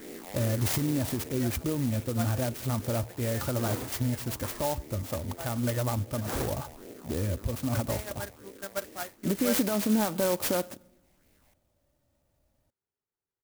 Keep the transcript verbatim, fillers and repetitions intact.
Det kinesiska ursprunget och den här rädslan för att det är själva verket kinesiska staten som kan lägga vantarna på, på sådana här data. Det finns ju de som hävdar också att